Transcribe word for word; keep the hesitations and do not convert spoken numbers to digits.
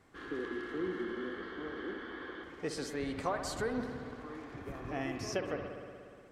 This is the kite string and separate